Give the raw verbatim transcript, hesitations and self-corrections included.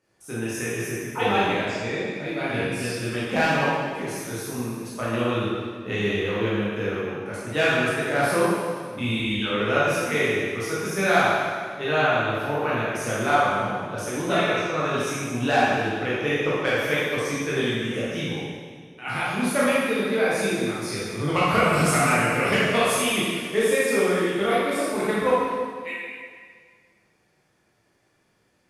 En ese ese tipo Hay de varias, ¿eh? Hay de de de varias. Mecano, que es es un español, eh, obviamente, o castellano en este caso, y la verdad es que, pues, antes era era la forma en la que se hablaba, ¿no? La segunda Sí. persona del singular, del pretérito perfecto siempre del indicativo. Ajá, justamente lo que iba a decir, no, no es cierto, no me acuerdo de esa madre, pero no, sí, es eso, eh, pero hay cosas, por ejemplo, eh